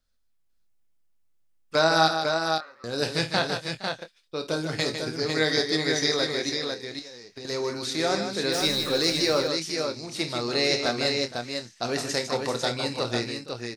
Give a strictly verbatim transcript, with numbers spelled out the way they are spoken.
Claro, totalmente. Totalmente. Que tiene que seguir la teoría, la teoría de, de la evolución, evolución, pero sí, en el colegio, colegio mucha inmadurez también, también. A veces hay comportamientos de, de